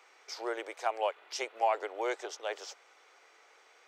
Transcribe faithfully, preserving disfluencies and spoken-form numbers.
It's really become like cheap migrant workers, and they just